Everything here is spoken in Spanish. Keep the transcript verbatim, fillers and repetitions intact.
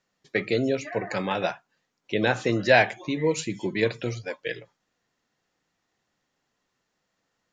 pequeños por camada, que nacen ya activos y cubiertos de pelo.